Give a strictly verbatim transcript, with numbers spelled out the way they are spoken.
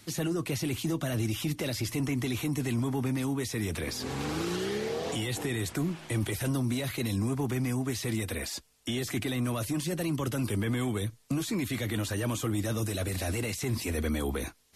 Saludo que has elegido para dirigirte al asistente inteligente del nuevo B M W Serie tres. ¿Y este eres tú? Empezando un viaje en el nuevo B M W Serie tres. Y es que que la innovación sea tan importante en B M W no significa que nos hayamos olvidado de la verdadera esencia de B M W.